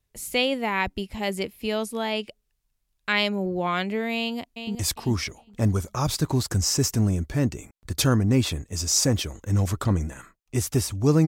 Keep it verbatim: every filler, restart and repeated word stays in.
say that because it feels like I'm wandering. It's crucial, and with obstacles consistently impending, determination is essential in overcoming them. It's this willing